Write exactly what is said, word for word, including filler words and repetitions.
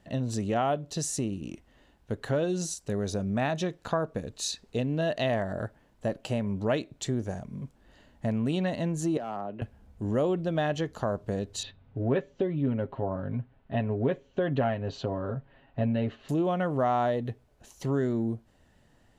and Ziyad to see, because there was a magic carpet in the air that came right to them. And Lena and Ziyad rode the magic carpet with their unicorn and with their dinosaur, and they flew on a ride through